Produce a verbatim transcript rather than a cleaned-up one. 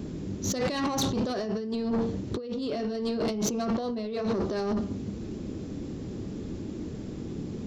Second Hospital Avenue, Puay Hee Avenue and Singapore Marriott Hotel.